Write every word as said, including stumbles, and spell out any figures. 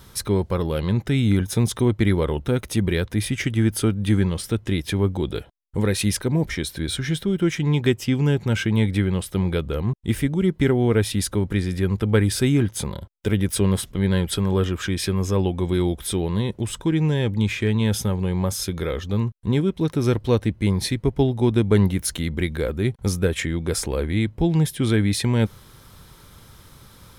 парламента и Ельцинского переворота октября тысяча девятьсот девяносто третьего года. В российском обществе существует очень негативное отношение к девяностым годам и фигуре первого российского президента Бориса Ельцина. Традиционно вспоминаются наложившиеся на залоговые аукционы, ускоренное обнищание основной массы граждан, невыплаты зарплат и пенсий по полгода, бандитские бригады, сдача Югославии, полностью зависимые от